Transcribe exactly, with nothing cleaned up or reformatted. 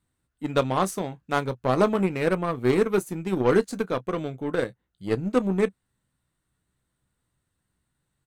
இந்த மாசம் நாங்க பல மணி நேரமா வேர்வை சிந்தி உழைச்சதுக்கு அப்புறமும் கூட எந்த முன்னேற்ற